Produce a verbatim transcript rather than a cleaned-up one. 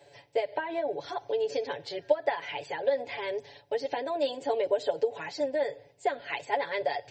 在八月五号为您现场直播的海峡论坛，我是樊东宁，从美国首都华盛顿向海峡两岸的